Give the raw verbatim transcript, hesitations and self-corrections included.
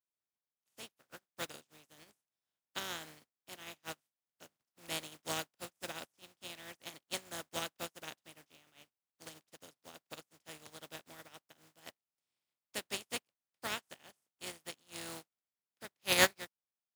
safer for those reasons. Um, and I have uh, many blog posts about steam canners, and in the blog post about tomato jam, I link to those blog posts and tell you a little bit more about them. But the basic process is that you prepare your